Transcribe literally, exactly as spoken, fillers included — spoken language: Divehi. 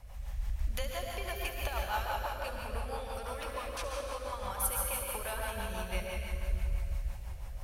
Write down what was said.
ދެދައްޕިލަ ފިއްތާ ބާގަކުގެ ހުރުމުން ރުޅި ކޮންޓްރޯލް ކުރުމަށް މަސައްކަތް ކުރާނީ ހީވެ